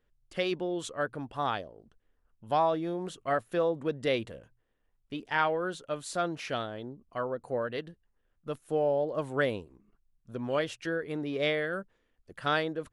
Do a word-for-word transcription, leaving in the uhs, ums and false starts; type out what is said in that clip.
Tables are compiled. Volumes are filled with data. The hours of sunshine are recorded, the fall of rain, the moisture in the air, the kind of